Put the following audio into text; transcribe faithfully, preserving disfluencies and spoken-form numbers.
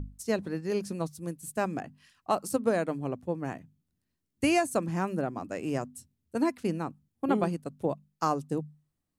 hjälper det. Det är liksom något som inte stämmer. Ja, så börjar de hålla på med det här. Det som händer, Amanda, är att den här kvinnan, hon har mm. bara hittat på alltihop.